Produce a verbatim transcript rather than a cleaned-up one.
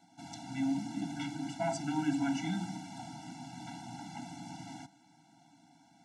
The responsibility is with you.